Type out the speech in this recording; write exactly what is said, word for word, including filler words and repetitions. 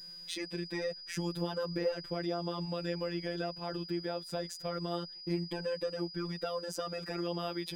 નિશ્ચિત રીતે શોધવાના બે અઠવાડિયામાં મને મળી ગયેલા ભાડુતી વ્યાવસાયિક સ્થળમાં ઇન્ટરનેટ અને ઉપયોગિતાઓને સામેલ કરવામાં આવી છે.